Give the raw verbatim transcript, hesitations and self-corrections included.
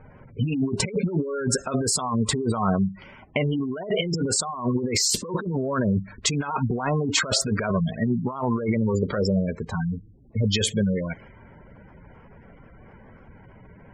He would take the words of the song to his arm, and he led into the song with a spoken warning to not blindly trust the government. And Ronald Reagan was the president at the time. He had just been reelected.